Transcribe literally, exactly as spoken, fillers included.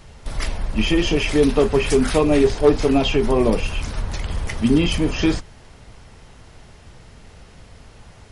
Dzisiejsze święto poświęcone jest Ojcom naszej wolności. Winniśmy wszyscy